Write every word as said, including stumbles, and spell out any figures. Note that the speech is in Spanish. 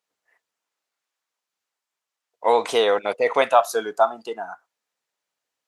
Okey, o no te cuento absolutamente nada.